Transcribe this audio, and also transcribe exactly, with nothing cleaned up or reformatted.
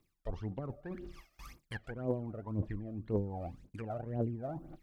por su parte, esperaba un reconocimiento de la realidad